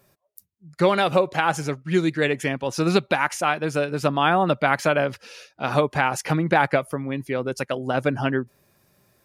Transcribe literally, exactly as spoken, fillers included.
going up Hope Pass is a really great example. So there's a backside, there's a, there's a mile on the backside of uh, Hope Pass coming back up from Winfield. It's like eleven hundred